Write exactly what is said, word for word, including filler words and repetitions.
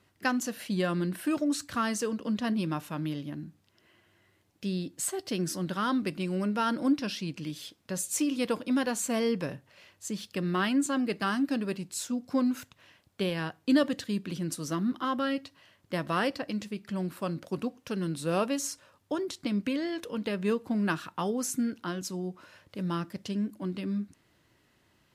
ganze Firmen, Führungskreise und Unternehmerfamilien. Die Settings und Rahmenbedingungen waren unterschiedlich, das Ziel jedoch immer dasselbe, sich gemeinsam Gedanken über die Zukunft der innerbetrieblichen Zusammenarbeit, der Weiterentwicklung von Produkten und Service und dem Bild und der Wirkung nach außen, also dem Marketing und dem